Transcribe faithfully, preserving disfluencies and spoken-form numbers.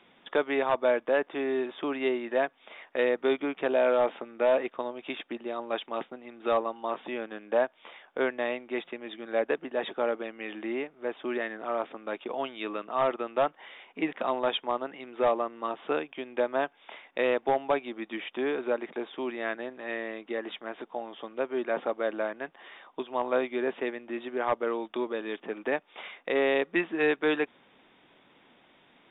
Başka bir haberde Suriye ile bölge ülkeler arasında ekonomik işbirliği anlaşmasının imzalanması yönünde, örneğin geçtiğimiz günlerde Birleşik Arap Emirliği ve Suriye'nin arasındaki on yılın ardından ilk anlaşmanın imzalanması gündeme bomba gibi düştü. Özellikle Suriye'nin gelişmesi konusunda böyle haberlerinin uzmanlara göre sevindirici bir haber olduğu belirtildi. Biz böyle